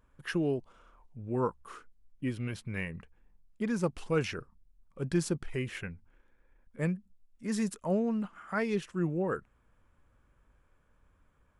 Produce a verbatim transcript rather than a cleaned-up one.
Actual work is misnamed. It is a pleasure, a dissipation, and is its own highest reward.